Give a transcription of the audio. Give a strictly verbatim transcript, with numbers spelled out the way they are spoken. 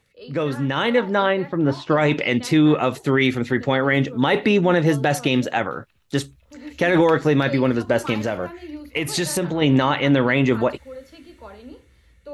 goes nine of nine from the stripe and two of three from three-point range. Might be one of his best games ever. Just categorically might be one of his best games ever. It's just simply not in the range of what